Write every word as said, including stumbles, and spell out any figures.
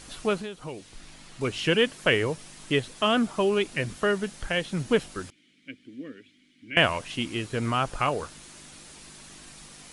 This was his hope, but should it fail, his unholy and fervid passion whispered, at the worst, now she is in my power.